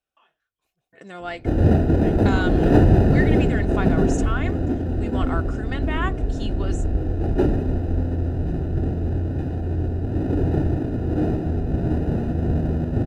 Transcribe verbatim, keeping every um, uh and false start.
And they're like, um, we're going to be there in five hours' time. We want our crewman back. He was...